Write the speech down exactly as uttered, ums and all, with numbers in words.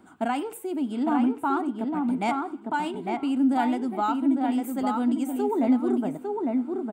ரயில் சேவை இல்லாமல் பாதிக்கப்பட்டனர். பயணிகள் பேருந்து அல்லது வாகனங்களில் செல்ல வேண்டிய சூழல் உருவானது.